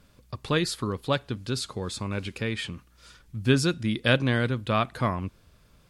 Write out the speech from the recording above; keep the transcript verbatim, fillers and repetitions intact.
a place for reflective discourse on education. Visit the ed narrative dot com.